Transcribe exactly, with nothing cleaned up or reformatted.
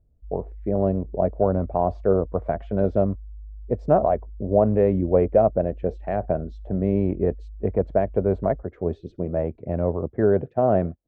or feeling like we're an imposter or perfectionism, it's not like one day you wake up and it just happens. To me, it's it gets back to those micro choices we make. And over a period of time,